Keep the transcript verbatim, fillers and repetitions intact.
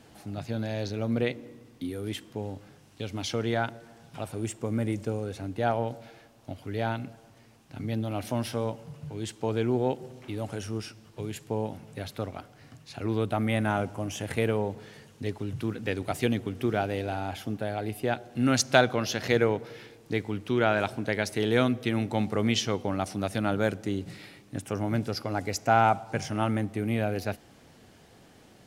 Fundaciones del Hombre y obispo Josma Soria, arzobispo emérito de Santiago, don Julián, también don Alfonso, obispo de Lugo, y don Jesús, obispo de Astorga. Saludo también al consejero de, Cultura, de Educación y Cultura de la Xunta de Galicia. No está el consejero de Cultura de la Junta de Castilla y León, tiene un compromiso con la Fundación Alberti en estos momentos, con la que está personalmente unida desde hace